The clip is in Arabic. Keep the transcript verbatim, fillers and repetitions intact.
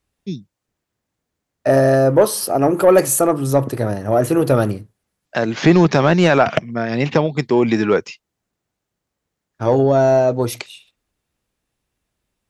إيه. آه بص، انا ممكن اقول لك السنه بالظبط كمان، هو ألفين وتمانية. ألفين وتمانية؟ لا، ما يعني انت ممكن تقول لي دلوقتي. هو بوشكش.